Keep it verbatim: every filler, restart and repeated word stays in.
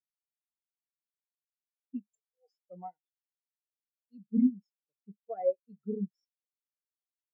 И кукушка Машка, и Брюшка тупая игрушка.